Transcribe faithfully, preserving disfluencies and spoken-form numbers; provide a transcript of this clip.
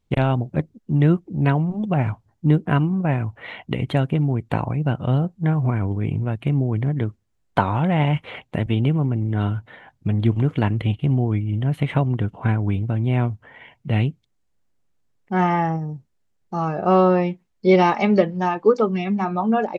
cho một ít nước nóng vào, nước ấm vào, để cho cái mùi tỏi và ớt nó hòa quyện và cái mùi nó được tỏ ra. Tại vì nếu mà mình ờ, mình dùng nước lạnh thì cái mùi nó sẽ không được hòa quyện vào nhau. Đấy. À, trời ơi, vậy là em định là cuối tuần này em làm món đó đại